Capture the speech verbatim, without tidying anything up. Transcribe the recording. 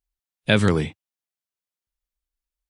Everly.